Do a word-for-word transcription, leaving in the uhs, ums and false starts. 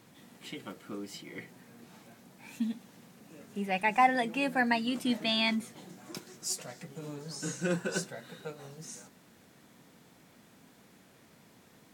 Should have a pose here. He's like, I gotta look good for my YouTube fans. Strike a pose. Strike a pose.